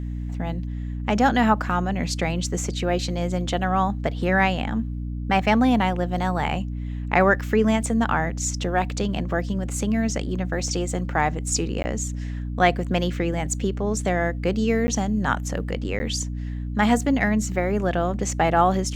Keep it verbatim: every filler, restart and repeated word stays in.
Catherine. I don't know how common or strange the situation is in general, but here I am. My family and I live in L A. I work freelance in the arts, directing and working with singers at universities and private studios. Like with many freelance peoples, there are good years and not so good years. My husband earns very little despite all his